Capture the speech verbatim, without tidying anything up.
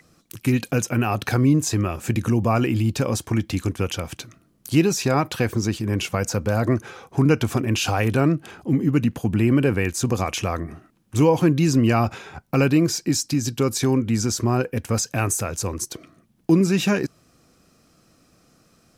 gilt als eine Art Kaminzimmer für die globale Elite aus Politik und Wirtschaft. Jedes Jahr treffen sich in den Schweizer Bergen Hunderte von Entscheidern, um über die Probleme der Welt zu beratschlagen. So auch in diesem Jahr. Allerdings ist die Situation dieses Mal etwas ernster als sonst. Unsicher ist